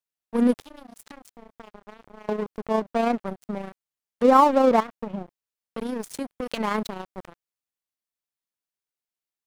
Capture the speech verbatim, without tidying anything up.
When the king and his huntsmen saw the white roll with the gold band once more, they all rode after him, but he was too quick and agile for them.